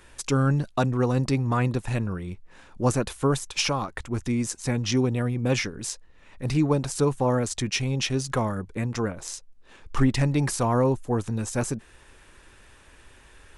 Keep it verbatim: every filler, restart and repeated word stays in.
Stern, unrelenting mind of Henry was at first shocked with these sanguinary measures, and he went so far as to change his garb and dress, pretending sorrow for the necessity